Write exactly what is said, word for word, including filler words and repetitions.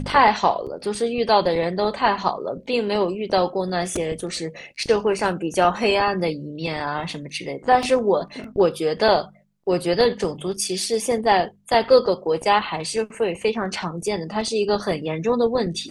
太好了，就是遇到的人都太好了，并没有遇到过那些就是社会上比较黑暗的一面啊什么之类的。但是我我觉得，我觉得种族歧视现在在各个国家还是会非常常见的，它是一个很严重的问题。